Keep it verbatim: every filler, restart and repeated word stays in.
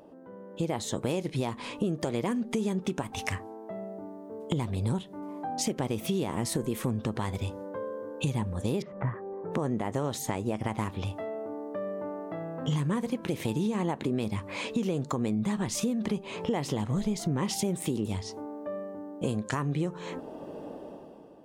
Era soberbia, intolerante y antipática. La menor se parecía a su difunto padre. Era modesta, bondadosa y agradable. La madre prefería a la primera y le encomendaba siempre las labores más sencillas. En cambio,